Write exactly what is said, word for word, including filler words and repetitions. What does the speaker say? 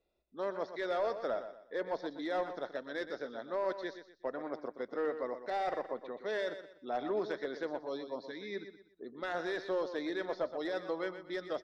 No nos queda otra. Hemos enviado nuestras camionetas en las noches, ponemos nuestro petróleo para los carros, con chofer, las luces que les hemos podido conseguir. Más de eso, seguiremos apoyando, viendo